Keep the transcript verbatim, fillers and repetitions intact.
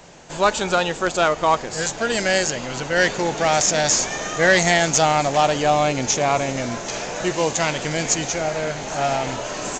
Reflections on your first Iowa caucus. It was pretty amazing. It was a very cool process, very hands-on, a lot of yelling and shouting and people trying to convince each other. Um,